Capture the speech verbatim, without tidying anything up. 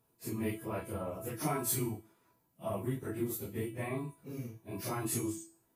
to make like, uh, they're trying to uh, reproduce the Big Bang mm. and trying to